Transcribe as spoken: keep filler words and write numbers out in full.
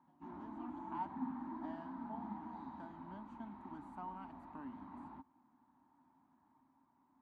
The resort had a whole new dimension to a sauna experience.